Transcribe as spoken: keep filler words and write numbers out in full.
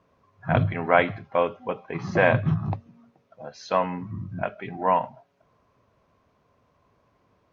had been right about what they said, uh, some had been wrong.